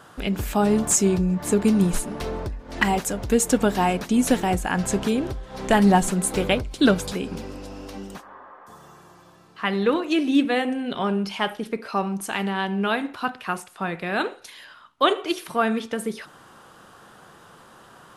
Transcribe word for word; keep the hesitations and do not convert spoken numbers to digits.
in vollen Zügen zu genießen. Also, bist du bereit, diese Reise anzugehen? Dann lass uns direkt loslegen. Hallo ihr Lieben und herzlich willkommen zu einer neuen Podcast-Folge. Und ich freue mich, dass ich